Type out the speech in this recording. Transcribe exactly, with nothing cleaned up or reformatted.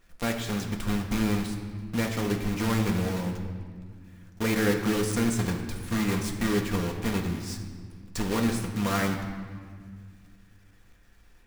Fractions between beings naturally conjoined in the world. Later it grows sensitive to free and spiritual affinities, to oneness of mind